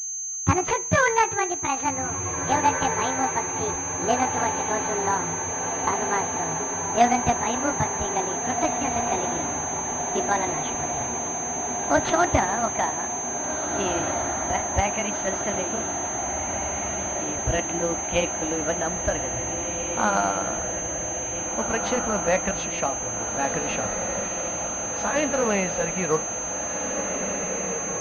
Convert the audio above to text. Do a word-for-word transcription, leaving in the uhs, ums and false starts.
తన చుట్టూ ఉన్నటువంటి ప్రజలు దేవుడంటే భయము భక్తి లేనటువంటి రోజుల్లో తాను మాత్రం దేవుడంటే భయము భక్తి కలిగి కృతజ్ఞత కలిగి ఇవ్వాలని ఆశపడ్డాడు. ఓ చోట ఒక ఈ బేకరీస్ తెలుసు మీకు, ఈ బ్రెడ్లు కేకులు ఇవన్నీ అమ్ముతారు కదా. ఒక ప్రత్యేకమైన బేకర్స్ షాప్ ఉంది, బేకరీ షాప్. సాయంత్రం అయ్యేసరికి రొట్టె